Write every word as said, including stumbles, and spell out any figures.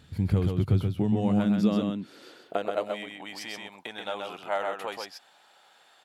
from Coast because, because we're more hands-on, and, and, and we, we see him in and out of the parlour twice.